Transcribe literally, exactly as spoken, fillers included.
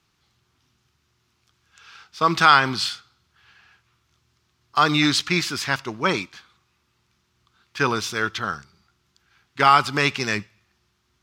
Sometimes unused pieces have to wait till it's their turn. God's making a